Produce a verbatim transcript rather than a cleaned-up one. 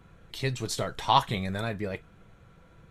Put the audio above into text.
kids would start talking, and then I'd be like,